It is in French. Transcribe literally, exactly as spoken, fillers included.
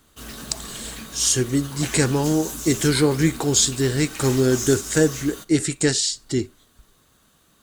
Ce médicament est aujourd'hui considéré comme de faible efficacité.